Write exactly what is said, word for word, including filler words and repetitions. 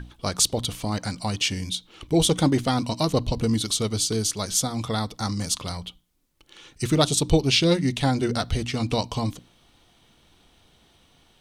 like Spotify and iTunes, but also can be found on other popular music services like SoundCloud and Mixcloud. If you'd like to support the show, you can do at patreon dot com